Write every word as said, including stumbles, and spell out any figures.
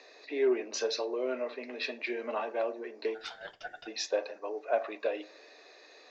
experience as a learner of English and German. I value engagement that involve everyday